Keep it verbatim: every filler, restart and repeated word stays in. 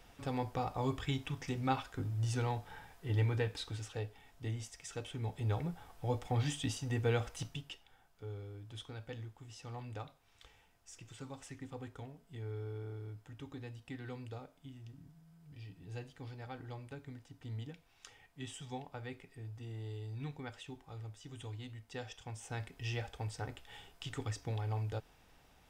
notamment pas repris toutes les marques d'isolants et les modèles, parce que ce serait des listes qui seraient absolument énormes. On reprend juste ici des valeurs typiques euh, de ce qu'on appelle le coefficient lambda. Ce qu'il faut savoir, c'est que les fabricants, euh, plutôt que d'indiquer le lambda, ils, ils indiquent en général le lambda que multiplie mille, et souvent avec des noms commerciaux. Par exemple, si vous auriez du T H trente-cinq G R trente-cinq qui correspond à un lambda